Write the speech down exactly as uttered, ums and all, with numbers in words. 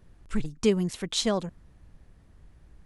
Pretty doings for children.